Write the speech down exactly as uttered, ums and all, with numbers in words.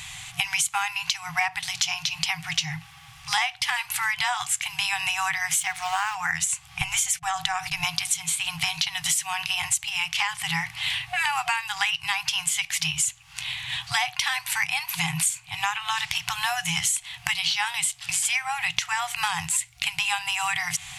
in responding to a rapidly changing temperature. Lag time for adults can be on the order of several hours, and this is well documented since the invention of the Swan-Ganz P A catheter oh, about in the late nineteen sixties. Lag time for infants, and not a lot of people know this, but as young as zero to twelve months, can be on the order of